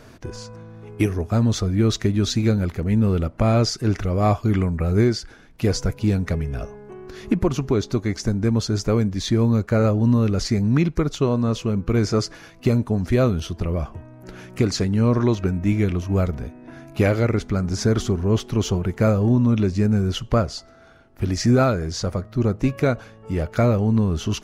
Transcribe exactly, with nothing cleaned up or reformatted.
Y rogamos a Dios que ellos sigan el camino de la paz, el trabajo y la honradez que hasta aquí han caminado. Y por supuesto que extendemos esta bendición a cada una de las cien mil personas o empresas que han confiado en su trabajo. Que el Señor los bendiga y los guarde, que haga resplandecer su rostro sobre cada uno y les llene de su paz. Felicidades a Factura Tica y a cada uno de sus